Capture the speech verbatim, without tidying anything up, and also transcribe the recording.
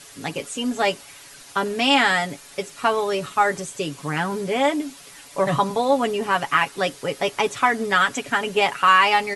Like, it seems like a man, it's probably hard to stay grounded or humble when you have act like, like it's hard not to kind of get high on your